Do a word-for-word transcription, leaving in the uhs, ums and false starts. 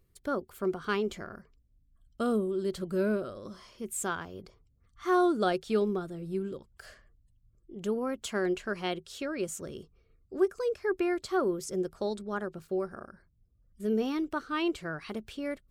spoke from behind her. "Oh, little girl," it sighed. "How like your mother you look." Dora turned her head curiously, wiggling her bare toes in the cold water before her. The man behind her had appeared